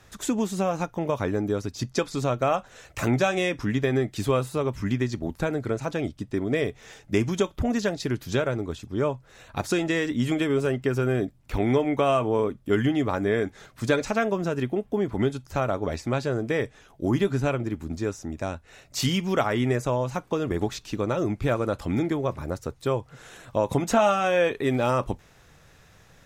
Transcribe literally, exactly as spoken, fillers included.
특수부 수사 사건과 관련되어서 직접 수사가 당장에 분리되는 기소와 수사가 분리되지 못하는 그런 사정이 있기 때문에 내부적 통제 장치를 두자라는 것이고요. 앞서 이제 이중재 변호사님께서는 경험과 뭐 연륜이 많은 부장 차장 검사들이 꼼꼼히 보면 좋다라고 말씀하셨는데 오히려 그 사람들이 문제였습니다. 지휘부 라인에서 사건을 왜곡시키거나 은폐하거나 덮는 경우가 많았었죠. 어, 검찰이나 법